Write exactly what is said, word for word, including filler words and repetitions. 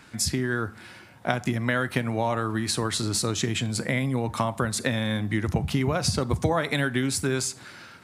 It's here at the American Water Resources Association's annual conference in beautiful Key West. So before I introduce this